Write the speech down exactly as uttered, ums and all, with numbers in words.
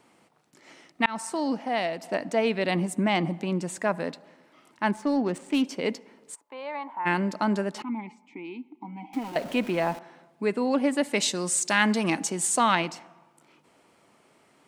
Now Saul heard that David and his men had been discovered, and Saul was seated, spear in hand, under the tamarisk tree on the hill at Gibeah, with all his officials standing at his side.